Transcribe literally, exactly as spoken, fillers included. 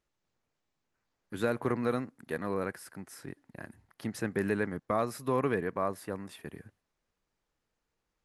Özel kurumların genel olarak sıkıntısı yani kimse belirlemiyor. Bazısı doğru veriyor, bazısı yanlış veriyor.